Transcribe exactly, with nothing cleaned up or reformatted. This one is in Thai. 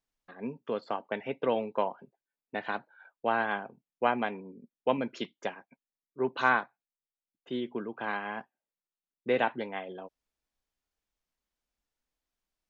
ารตรวจสอบกันให้ตรงก่อนนะครับว่าว่ามันว่ามันผิดจากรูปภาพที่คุณลูกค้าได้รับยังไงเรา